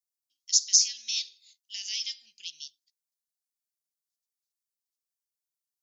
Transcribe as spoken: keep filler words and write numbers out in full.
especialment la d'aire comprimit.